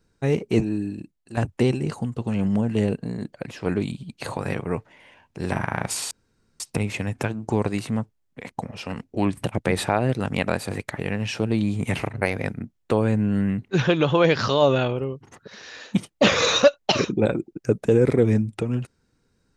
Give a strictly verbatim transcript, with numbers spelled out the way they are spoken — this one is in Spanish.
cae el, la tele junto con el mueble al, al suelo y, y joder, bro. Las televisiones están gordísimas, es como son ultra pesadas, la mierda esa se cayó en el suelo y reventó en... No me jodas, bro. La, la tele reventó en el...